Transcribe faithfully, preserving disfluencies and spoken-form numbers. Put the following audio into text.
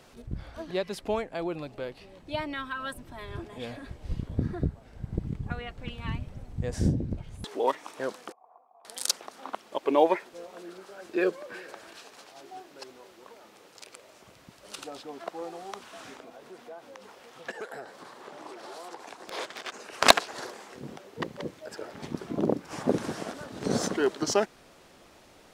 Yeah, at this point, I wouldn't look back. Yeah, no, I wasn't planning on that. Yeah. Are we up pretty high? Yes. Yes. Floor? Yep. Up and over? Yep. You guys go exploring over? Let's go. Straight up to the side.